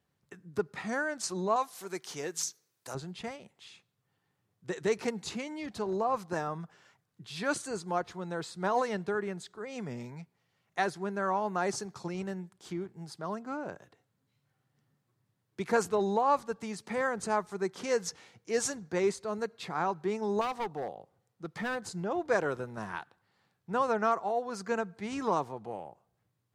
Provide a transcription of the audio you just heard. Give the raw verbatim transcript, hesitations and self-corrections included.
the parents' love for the kids doesn't change. They, they continue to love them just as much when they're smelly and dirty and screaming as when they're all nice and clean and cute and smelling good. Because the love that these parents have for the kids isn't based on the child being lovable. The parents know better than that. No, they're not always going to be lovable.